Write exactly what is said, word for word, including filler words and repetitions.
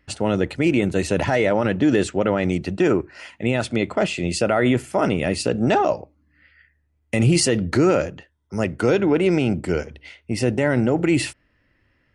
asked one of the comedians, I said, hey, I want to do this. What do I need to do? And he asked me a question. He said, are you funny? I said, no. And he said, good. I'm like, good? What do you mean good? He said, Darren, nobody's